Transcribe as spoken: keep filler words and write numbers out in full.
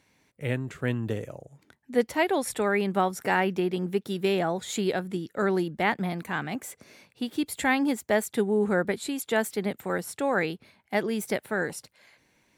Anne Trindale. The title story involves Guy dating Vicky Vale, she of the early Batman comics. He keeps trying his best to woo her, but she's just in it for a story, at least at first.